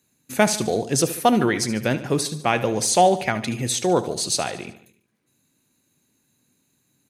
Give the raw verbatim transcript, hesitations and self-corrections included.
Festival is a fundraising event hosted by the LaSalle County Historical Society.